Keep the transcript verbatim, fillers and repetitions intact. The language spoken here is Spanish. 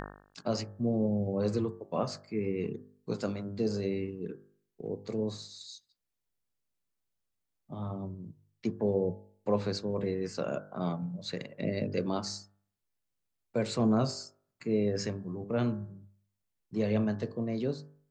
así como es de los papás, que pues también desde otros am, tipo profesores, a- am, no sé, eh, demás personas que se involucran diariamente con ellos